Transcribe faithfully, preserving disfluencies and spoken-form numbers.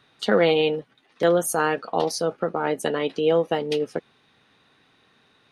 terrain, De La Salle also provides an ideal venue for